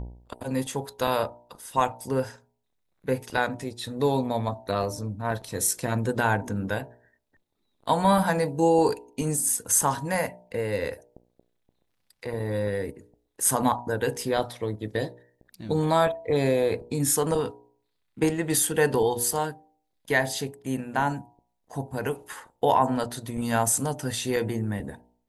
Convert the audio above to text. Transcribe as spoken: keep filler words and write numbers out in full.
Hani çok da farklı beklenti içinde olmamak lazım. Herkes kendi derdinde. Ama hani bu ins- sahne e, e, sanatları, tiyatro gibi Evet. bunlar e, insanı belli bir sürede olsa gerçekliğinden koparıp o anlatı dünyasına taşıyabilmeli.